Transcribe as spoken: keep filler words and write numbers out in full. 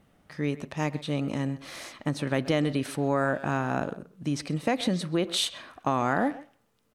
create the packaging and, and sort of identity for uh, these confections, which are